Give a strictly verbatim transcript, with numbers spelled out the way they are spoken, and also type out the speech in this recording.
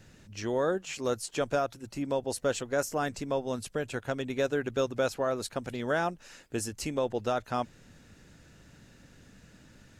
George, let's jump out to the T-Mobile special guest line. T-Mobile and Sprint are coming together to build the best wireless company around. Visit T Mobile dot com.